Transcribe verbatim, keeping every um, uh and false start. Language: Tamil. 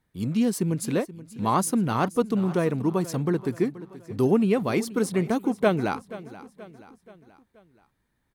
இந்தியா சிமெண்ட்ஸ்ல மாசம் நாற்பத்து மூன்றாயிரம் ரூபாய் சம்பளத்துக்கு தோனிய வைஸ் பிரசிடென்ட்டா கூப்பிட்டாங்களா!